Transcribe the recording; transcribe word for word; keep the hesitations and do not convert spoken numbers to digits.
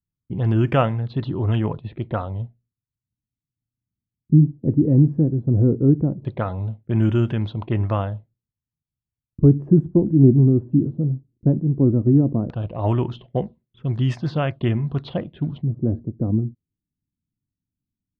En af nedgangene til de underjordiske gange. De af de ansatte, som havde adgang til gangene, benyttede dem som genveje. På et tidspunkt i nitten firserne fandt en bryggeriarbejder et aflåst rum, som viste sig at gemme på tre tusind flasker gammel